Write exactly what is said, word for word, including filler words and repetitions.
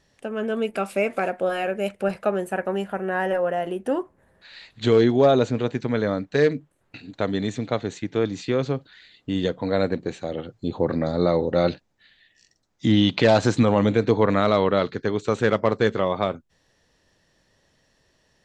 tomando mi café para poder después comenzar con mi jornada laboral. ¿Y tú? Yo igual, hace un ratito me levanté, también hice un cafecito delicioso y ya con ganas de empezar mi jornada laboral. ¿Y qué haces normalmente en tu jornada laboral? ¿Qué te gusta hacer aparte de trabajar?